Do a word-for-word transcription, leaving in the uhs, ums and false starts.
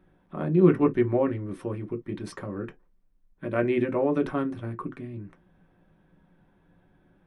I knew it would be morning before he would be discovered, and I needed all the time that I could gain.